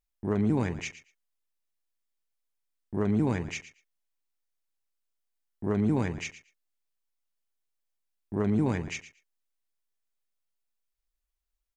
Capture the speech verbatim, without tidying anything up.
remuage, remuage, remuage, remuage.